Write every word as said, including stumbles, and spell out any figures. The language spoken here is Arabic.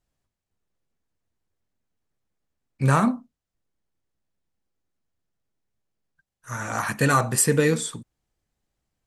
نعم. ه- هتلعب بسيبايوس